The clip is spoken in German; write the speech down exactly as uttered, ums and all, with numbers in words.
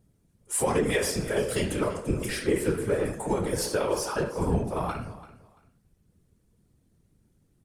Vor dem Ersten Weltkrieg lockten die Schwefelquellen Kurgäste aus halb Europa an.